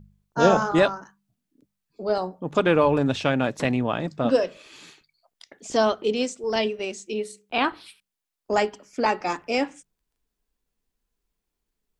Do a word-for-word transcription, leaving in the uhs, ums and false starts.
Yeah. Uh, yep. Well, we'll put it all in the show notes anyway. But good. So it is like this: is F like flaca, F